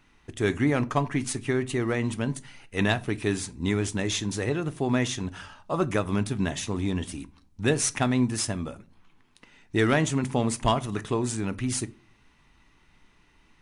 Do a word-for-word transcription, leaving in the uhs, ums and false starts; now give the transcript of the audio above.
to agree on concrete security arrangements in Africa's newest nations ahead of the formation of a government of national unity this coming December. The arrangement forms part of the clauses in a peace